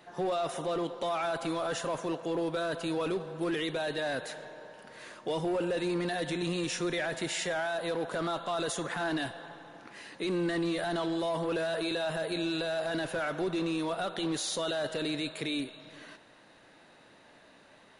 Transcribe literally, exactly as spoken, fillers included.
هو أفضل الطاعات وأشرف القربات ولب العبادات، وهو الذي من أجله شرعت الشعائر، كما قال سبحانه: إنني أنا الله لا إله إلا أنا فاعبدني وأقم الصلاة لذكري.